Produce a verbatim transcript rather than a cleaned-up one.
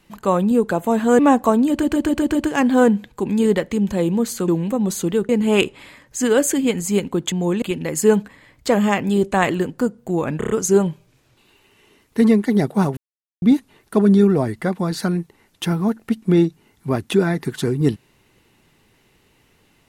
có nhiều cá voi hơn mà có nhiều thức thức thức thức thức thức ăn hơn, cũng như đã tìm thấy một số đúng và một số điều liên hệ giữa sự hiện diện của mối liên kiện đại dương, chẳng hạn như tại lưỡng cực của Ấn Độ Dương. Thế nhưng các nhà khoa học biết có bao nhiêu loài cá voi xanh, Chagos pygmy và chưa ai thực sự nhìn